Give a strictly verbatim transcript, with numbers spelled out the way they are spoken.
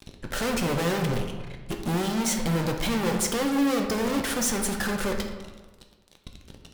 The plenty around me, the ease and independence gave me a delightful sense of comfort.